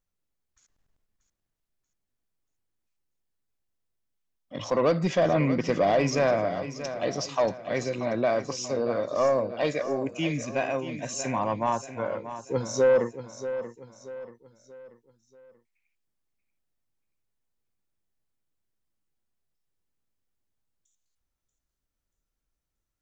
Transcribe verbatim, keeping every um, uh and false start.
الخروجات دي فعلا بتبقى عايزة عايزة أصحاب، عايزة لا لا، بص اه عايزة وتيمز بقى ونقسم على بعض بقى وهزار.